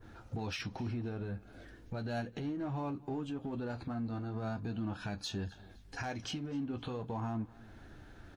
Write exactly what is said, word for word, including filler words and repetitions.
با شکوهی داره و در عین حال اوج قدرتمندانه و بدون خدشه. ترکیب این دوتا با هم